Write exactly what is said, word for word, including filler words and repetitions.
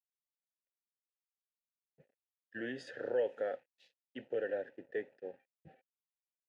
Luis Roca y por el Arq.